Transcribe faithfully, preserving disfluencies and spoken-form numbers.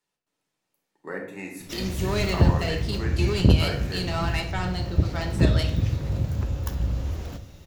enjoyed it enough that I keep doing it, you know, and I found a group of friends that like